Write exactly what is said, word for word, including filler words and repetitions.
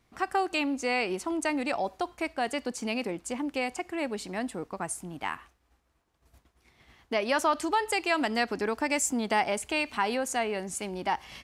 카카오 게임즈의 이 성장률이 어떻게까지 또 진행이 될지 함께 체크를 해보시면 좋을 것 같습니다. 네, 이어서 두 번째 기업 만나보도록 하겠습니다. 에스케이 바이오사이언스입니다.